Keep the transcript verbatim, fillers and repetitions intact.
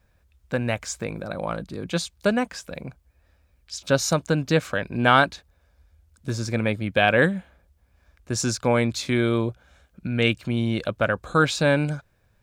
the next thing that I want to do. Just the next thing. It's just something different. Not, this is going to make me better. This is going to make me a better person.